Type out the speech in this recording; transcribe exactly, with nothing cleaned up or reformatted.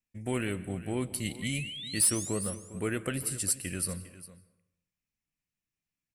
более глубокий и, если угодно, более политический резон.